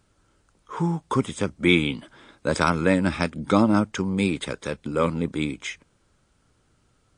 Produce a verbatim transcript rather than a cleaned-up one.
Who could it have been that Arlena had gone out to meet at that lonely beach?